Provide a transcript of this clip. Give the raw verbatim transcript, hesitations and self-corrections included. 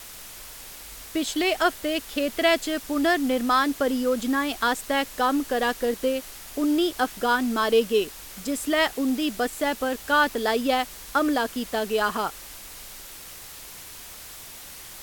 पिछले हफ्ते, खेतरै च पुनर्निर्माण परियोजनाएं आस्तै कम्म करा करदे उन्नी अफगान मारे गे जिसलै उं'दी बस्सै पर घात लाइयै हमला कीता गेआ हा।